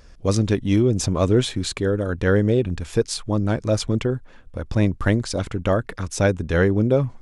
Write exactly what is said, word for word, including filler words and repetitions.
Wasn't it you and some others who scared our dairymaid into fits one night last winter by playing pranks after dark outside the dairy window?